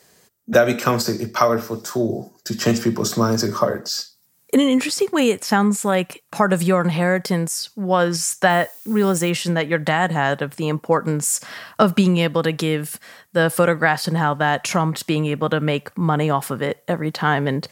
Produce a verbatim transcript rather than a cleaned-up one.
that becomes a, a powerful tool to change people's minds and hearts. In an interesting way, it sounds like part of your inheritance was that realization that your dad had of the importance of being able to give the photographs and how that trumped being able to make money off of it every time. And